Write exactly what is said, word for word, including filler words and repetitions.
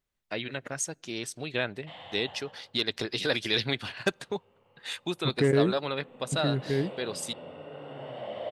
Hay una casa que es muy grande, de hecho, y el, alquil- el alquiler es muy barato, justo lo Ok, que hablamos la vez ok, pasada, ok. pero sí.